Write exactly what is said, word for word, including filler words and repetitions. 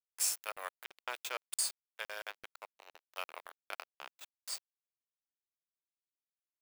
that are good matchups and a couple that are bad matchups.